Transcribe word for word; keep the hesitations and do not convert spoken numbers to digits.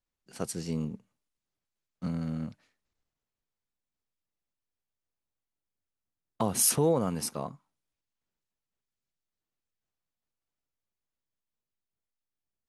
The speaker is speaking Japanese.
殺人、うん。あ、そうなんですか？